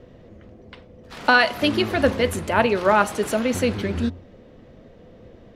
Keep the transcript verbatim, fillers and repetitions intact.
Uh, thank you for the bits, Daddy Ross. Did somebody say drinking?